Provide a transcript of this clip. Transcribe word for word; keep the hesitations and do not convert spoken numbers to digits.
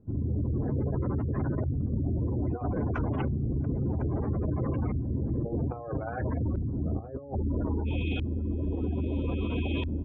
Pull the power back. Idle.